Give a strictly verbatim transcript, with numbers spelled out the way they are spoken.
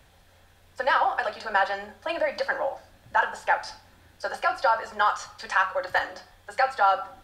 So now I'd like you to imagine playing a very different role, that of the scout. So the scout's job is not to attack or defend. The scout's job